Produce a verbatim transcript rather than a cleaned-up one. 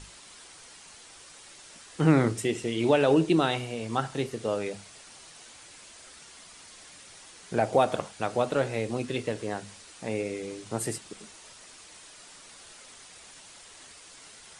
Sí, sí. Igual la última es eh, más triste todavía. La cuatro, La cuatro es eh, muy triste al final. Eh, no sé si...